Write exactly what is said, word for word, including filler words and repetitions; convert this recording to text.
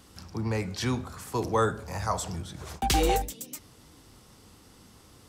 We make juke, footwork, and house music. Yeah.